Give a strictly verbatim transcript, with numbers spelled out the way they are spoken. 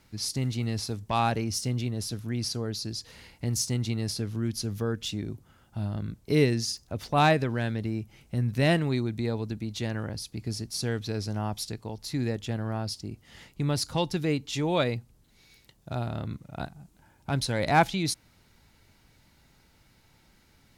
The stinginess of body, stinginess of resources, and stinginess of roots of virtue um, is apply the remedy, and then we would be able to be generous because it serves as an obstacle to that generosity. You must cultivate joy. Um, I, I'm sorry, after you...